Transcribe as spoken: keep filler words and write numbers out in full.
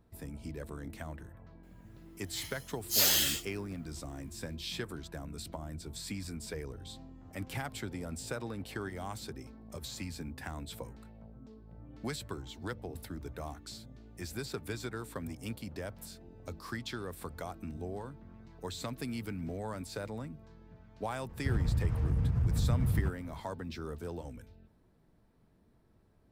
thing he'd ever encountered. Its spectral form and alien design send shivers down the spines of seasoned sailors and capture the unsettling curiosity of seasoned townsfolk. Whispers ripple through the docks. Is this a visitor from the inky depths, a creature of forgotten lore, or something even more unsettling? Wild theories take root, with some fearing a harbinger of ill omen.